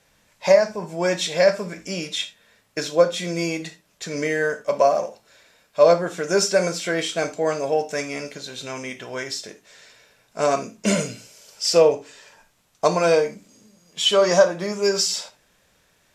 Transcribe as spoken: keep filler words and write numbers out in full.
half of which, half of each, is what you need to mirror a bottle. However, for this demonstration, I'm pouring the whole thing in because there's no need to waste it. Um, so, I'm going to show you how to do this.